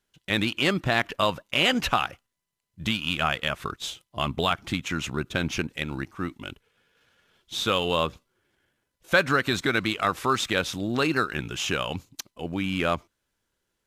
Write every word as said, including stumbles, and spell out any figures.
and the impact of anti-D E I efforts on black teachers' retention and recruitment. So uh, Frederick is going to be our first guest later in the show. We uh,